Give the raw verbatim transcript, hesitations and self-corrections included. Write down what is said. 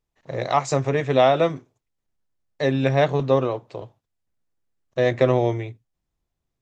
آه، احسن فريق في العالم اللي هياخد دوري الابطال، ايا كان هو مين.